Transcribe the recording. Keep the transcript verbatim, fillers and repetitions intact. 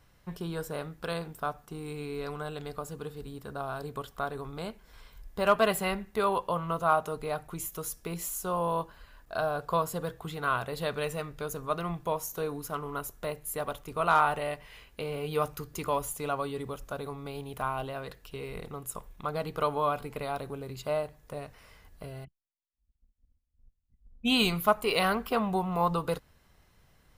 Anche io sempre, infatti è una delle mie cose preferite da riportare con me. Però per esempio ho notato che acquisto spesso eh, cose per cucinare, cioè per esempio se vado in un posto e usano una spezia particolare e io a tutti i costi la voglio riportare con me in Italia perché non so, magari provo a ricreare quelle ricette. eh. Sì, infatti è anche un buon modo per